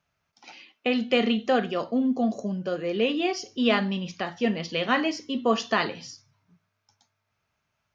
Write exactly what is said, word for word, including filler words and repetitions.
El territorio un conjunto de leyes y administraciones legales y postales.